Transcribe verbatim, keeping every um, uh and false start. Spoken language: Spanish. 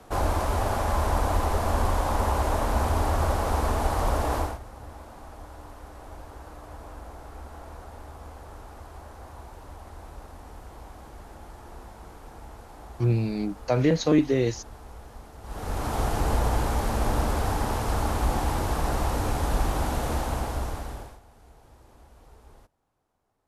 Mm, también soy de... s-